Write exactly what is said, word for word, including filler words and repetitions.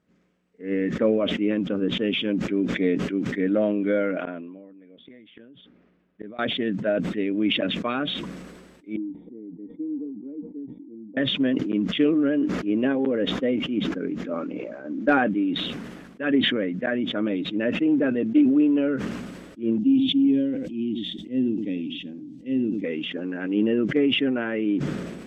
Uh, towards the end of the session, took uh, took uh, longer and more negotiations. The budget that uh, we just passed is uh, the single greatest investment in children in our state history, Tony, and that is that is great. That is amazing. I think that the big winner in this year is education. Education, and in education, I